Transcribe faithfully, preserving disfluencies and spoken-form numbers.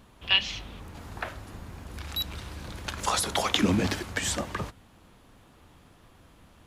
Passe. Phrase de trois kilomètres, fait plus simple.